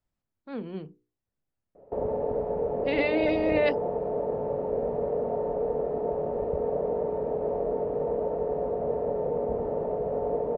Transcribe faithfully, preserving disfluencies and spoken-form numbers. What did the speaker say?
うんうん。へえ。